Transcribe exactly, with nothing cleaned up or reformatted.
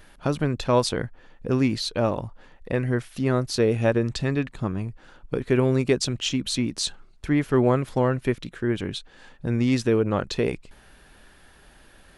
Husband tells her, Elise, L, and her fiancé had intended coming, but could only get some cheap seats, three for one floor and fifty cruisers, and these they would not take.